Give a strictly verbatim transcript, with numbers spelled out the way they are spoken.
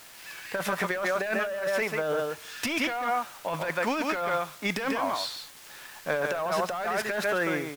Derfor kan vi også lære noget af at se, hvad de gør, og hvad Gud gør i dem også. Der er også et dejligt skriftsted i